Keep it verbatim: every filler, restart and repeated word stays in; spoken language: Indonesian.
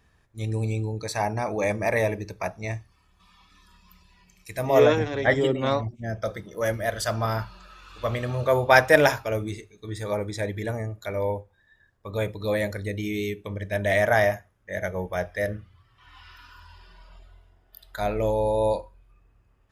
nyinggung-nyinggung ke sana, U M R ya lebih tepatnya. Kita mau Iya, lanjut yang lagi regional. nih topik U M R sama upah minimum kabupaten lah kalau bisa bisa kalau bisa dibilang yang kalau pegawai-pegawai yang kerja di pemerintahan daerah ya, daerah kabupaten. Kalau